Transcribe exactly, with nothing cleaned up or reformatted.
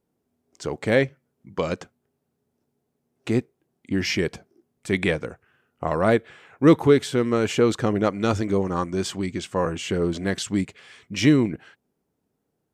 It's okay, but get your shit together. All right? Real quick, some uh, shows coming up. Nothing going on this week as far as shows. Next week, June